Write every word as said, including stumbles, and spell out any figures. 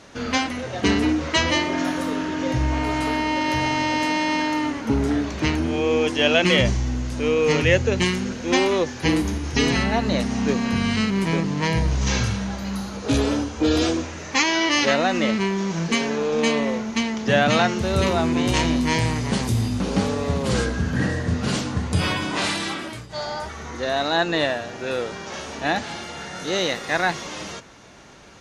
Tuh jalan ya, tuh lihat tuh, tuh jalan ya, tuh, tuh jalan ya, tuh jalan tuh Mami. Jalan ya tuh, hah? Iya ya, Kara.